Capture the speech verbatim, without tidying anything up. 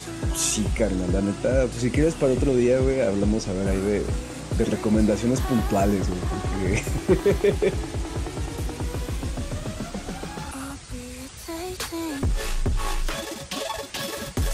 Sí, carnal, la neta, pues si quieres para otro día, güey, hablamos a ver ahí de, de recomendaciones puntuales, güey, porque...